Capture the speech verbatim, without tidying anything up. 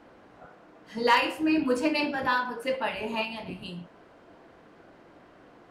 life में मुझे नहीं पता आप मुझसे पढ़े हैं या नहीं,